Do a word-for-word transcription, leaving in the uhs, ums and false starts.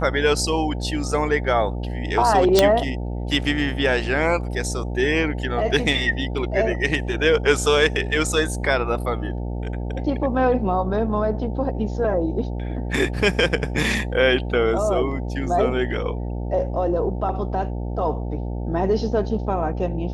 família eu sou o tiozão legal. Que eu ah, sou o tio é? que, que vive viajando, que é solteiro, que não é tem que... vínculo com é... ninguém, entendeu? Eu sou, eu sou esse cara da família. É tipo meu irmão, meu irmão é tipo isso aí. É, então, eu olha, sou o tiozão mas, legal. É, olha, o papo tá top. Mas deixa eu só te falar que a minha